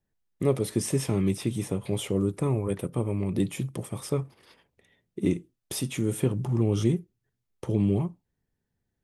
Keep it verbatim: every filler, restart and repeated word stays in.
Non, parce que c'est c'est un métier qui s'apprend sur le tas. En vrai, t'as pas vraiment d'études pour faire ça. Et si tu veux faire boulanger, pour moi,